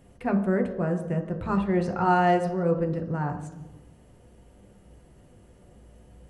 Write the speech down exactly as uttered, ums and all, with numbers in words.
Comfort was that the potter's eyes were opened at last.